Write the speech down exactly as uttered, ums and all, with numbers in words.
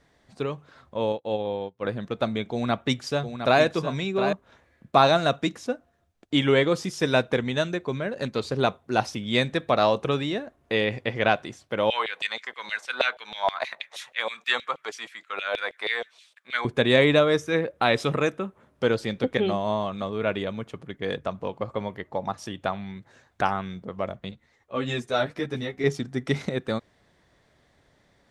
O, o, por ejemplo, también con una pizza. Con una trae a tus pizza, amigos, trae... pagan la pizza y luego si se la terminan de comer, entonces la, la siguiente para otro día es, es gratis. Pero obvio, tienen que comérsela como en un tiempo específico. La verdad que me gustaría ir a veces a esos retos, pero siento que Ujú. no, no duraría mucho porque tampoco es como que coma así tan tanto para mí. Oye, ¿sabes qué? Tenía que decirte que tengo